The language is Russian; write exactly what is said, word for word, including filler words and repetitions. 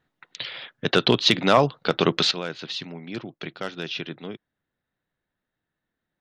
Это тот сигнал, который посылается всему миру при каждой очередной